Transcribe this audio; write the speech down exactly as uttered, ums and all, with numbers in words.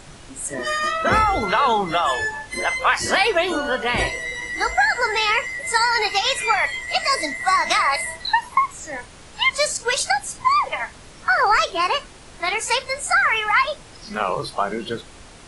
No, no, no. For saving the day. No problem, Mayor. It's all in a day's work. It doesn't bug us. Professor, you just squished that spider. Oh, I get it. Better safe than sorry, right? No, spiders just